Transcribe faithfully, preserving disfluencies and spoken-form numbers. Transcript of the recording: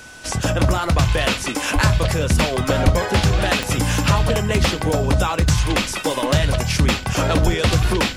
And blind about vanity, Africa's home and the birth of humanity. How can a nation grow without its roots? For the land of the tree, and we're the fruit.